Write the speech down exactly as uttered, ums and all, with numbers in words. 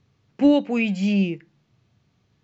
попу иди